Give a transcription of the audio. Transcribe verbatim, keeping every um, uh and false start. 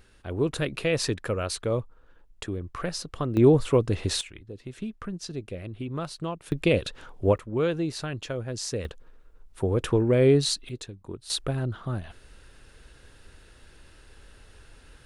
I will take care, said Carrasco, to impress upon the author of the history that if he prints it again, he must not forget what worthy Sancho has said, for it will raise it a good span higher.